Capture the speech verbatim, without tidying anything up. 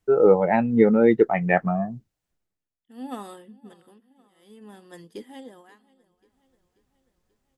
Chứ ở Hội An nhiều nơi chụp ảnh đẹp mà. Đúng rồi, mình cũng thấy vậy nhưng mà mình chỉ thấy đồ ăn.